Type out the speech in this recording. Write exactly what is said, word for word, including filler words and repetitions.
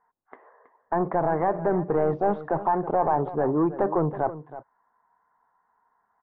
Encarregat d'empreses que fan treballs de lluita contra